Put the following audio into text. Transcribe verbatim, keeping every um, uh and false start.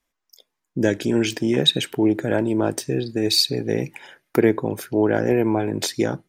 D'aquí uns dies es publicaran imatges d'esse de preconfigurades en valencià.